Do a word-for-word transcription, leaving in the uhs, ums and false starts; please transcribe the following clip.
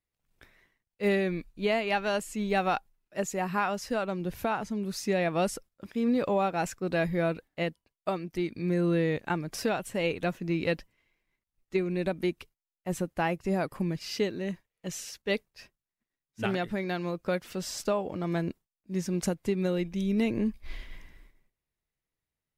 Øhm, ja, jeg vil også sige, jeg var, altså jeg har også hørt om det før, som du siger. Jeg var også rimelig overrasket, da jeg hørte at, om det med øh, amatørteater, fordi at det er jo netop ikke, altså der er ikke det her kommercielle aspekt, som Nej. jeg på en eller anden måde godt forstår, når man ligesom tager det med i ligningen.